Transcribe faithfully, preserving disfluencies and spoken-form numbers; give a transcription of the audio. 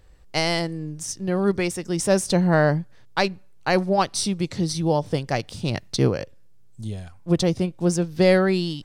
And Naru basically says to her, I I want to because you all think I can't do it. Yeah. Which I think was a very